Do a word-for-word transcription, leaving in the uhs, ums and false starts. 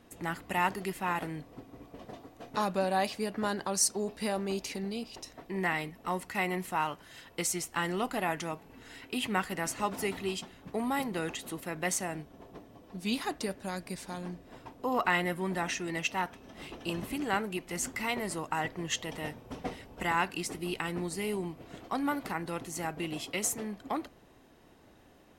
nach Prag gefahren. Aber reich wird man als Au-pair-Mädchen nicht. Nein, auf keinen Fall. Es ist ein lockerer Job. Ich mache das hauptsächlich, um mein Deutsch zu verbessern. Wie hat dir Prag gefallen? Oh, eine wunderschöne Stadt. In Finnland gibt es keine so alten Städte. Prag ist wie ein Museum und man kann dort sehr billig essen und